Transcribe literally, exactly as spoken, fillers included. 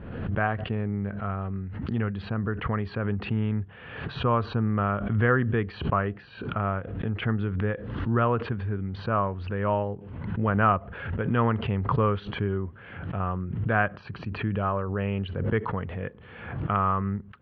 back in um, you know December twenty seventeen, saw some uh, very big spikes uh, in terms of the relative to themselves. They all went up, but no one came close to um, that sixty-two dollar range that Bitcoin hit. Um,